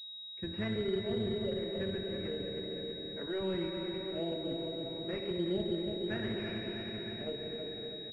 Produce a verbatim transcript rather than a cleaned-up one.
continuing activity, a really um, making it finish.